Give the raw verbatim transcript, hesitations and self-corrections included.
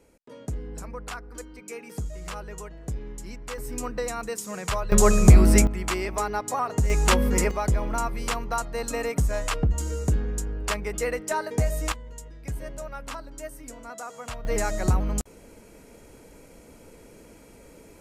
ਟੱਕ ਵਿੱਚ ਗੇੜੀ ਸੁੱਟੀ ਹਾਲੀਵੁੱਡ ਇਹ ਦੇਸੀ ਮੁੰਡਿਆਂ ਦੇ ਸੋਹਣੇ ਬਾਲੀਵੁੱਡ ਮਿਊਜ਼ਿਕ ਦੀ ਵੇਵਾ ਨਾ ਭਾਲਦੇ ਕੋਫੇ ਵਗਾਉਣਾ ਵੀ ਆਉਂਦਾ ਤੇ ਲਿਰਿਕਸ ਹੈ ਚੰਗੇ ਜਿਹੜੇ ਚੱਲਦੇ ਸੀ ਕਿਸੇ ਤੋਂ ਨਾ ਠੱਲਦੇ ਸੀ ਉਹਨਾਂ ਦਾ ਬਣਾਉਂਦੇ ਆ ਕਲਾਉਨ।